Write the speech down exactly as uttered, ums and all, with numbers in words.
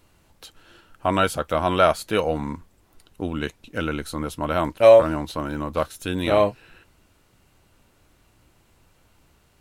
Han har ju sagt att han läste ju om olyck, eller liksom det som hade hänt ja. Brian Johnson i några dagstidningar. Ja.